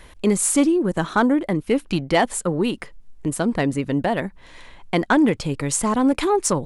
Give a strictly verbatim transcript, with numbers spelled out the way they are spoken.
In a city with one hundred fifty deaths a week, and sometimes even better, an undertaker sat on the council.